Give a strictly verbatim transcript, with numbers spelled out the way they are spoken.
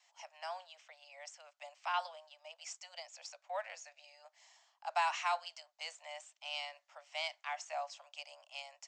have known you for years, who have been following you, maybe students or supporters of you, about how we do business and prevent ourselves from getting into